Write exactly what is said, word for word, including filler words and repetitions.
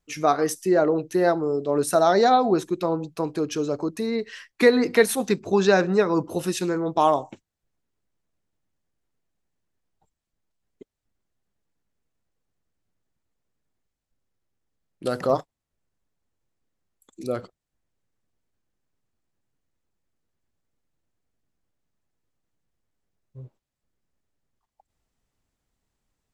tu vas rester à long terme dans le salariat ou est-ce que tu as envie de tenter autre chose à côté? Quels, quels sont tes projets à venir euh, professionnellement parlant? D'accord, d'accord.